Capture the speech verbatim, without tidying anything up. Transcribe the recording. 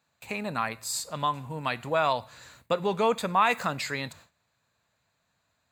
Canaanites among whom I dwell, but will go to my country and